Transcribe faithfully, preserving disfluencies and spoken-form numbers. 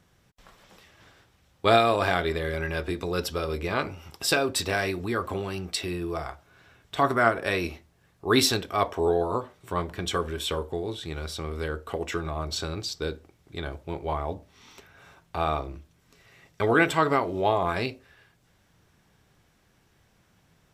Well, howdy there, Internet people. It's Bo again. So today we are going to uh, talk about a recent uproar from conservative circles, you know, some of their culture nonsense that, you know, went wild. Um, and we're going to talk about why